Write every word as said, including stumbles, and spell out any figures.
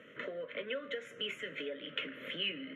and you'll just be severely confused.